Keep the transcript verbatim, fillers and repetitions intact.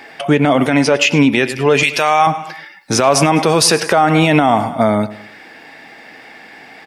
Tu jedna organizační věc důležitá. Záznam toho setkání je na